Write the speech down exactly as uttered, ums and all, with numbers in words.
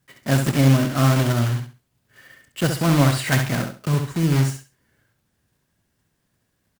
as the game went on and on. Just one more strikeout. Oh, please.